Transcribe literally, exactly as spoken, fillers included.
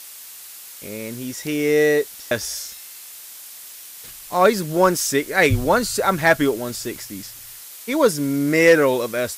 And he's hit. Yes. Oh, he's one sixty. Hey, one. I'm happy with one sixties. He was middle of S